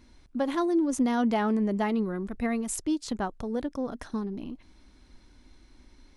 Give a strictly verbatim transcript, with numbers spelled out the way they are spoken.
But Helen was now down in the dining room preparing a speech about political economy.